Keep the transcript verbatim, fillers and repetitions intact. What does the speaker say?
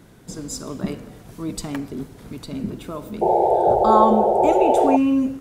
And so they retained the, retained the trophy. Um, in between